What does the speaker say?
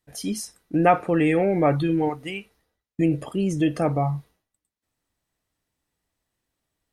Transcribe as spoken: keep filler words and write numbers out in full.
Napoléon m'a demandé une prise de tabac.